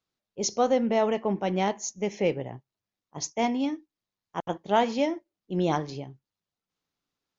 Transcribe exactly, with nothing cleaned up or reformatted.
Es poden veure acompanyats de febre, astènia, artràlgia i miàlgia.